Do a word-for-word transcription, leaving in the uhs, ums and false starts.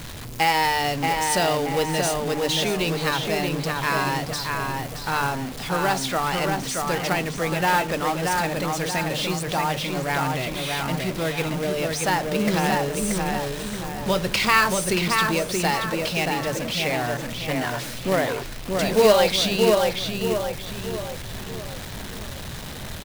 And, and so when this so when the shooting when happened, the happened at, at um, her um, restaurant, her and restaurant they're trying to bring it up and all this kind of things, they're saying that she's dodging around it, and people are getting really upset because, well, the cast well, the seems cast to be upset, but Candy doesn't share enough. Right. Right. Do you feel like she, like she, like she,